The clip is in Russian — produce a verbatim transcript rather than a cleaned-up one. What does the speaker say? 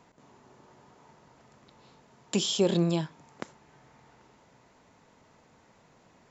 ты херня